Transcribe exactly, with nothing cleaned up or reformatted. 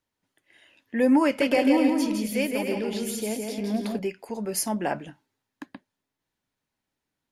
Le mot est également utilisé dans des logiciels qui montrent des courbes semblables.